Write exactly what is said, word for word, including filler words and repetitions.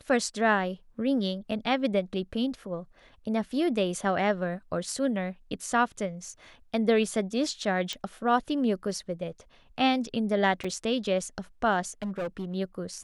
first dry, ringing, and evidently painful. In a few days, however, or sooner, it softens, and there is a discharge of frothy mucus with it, and in the latter stages of pus and ropey mucus.